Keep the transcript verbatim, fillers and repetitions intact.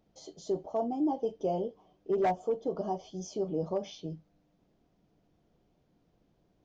se promène avec elle et la photographie sur les rochers.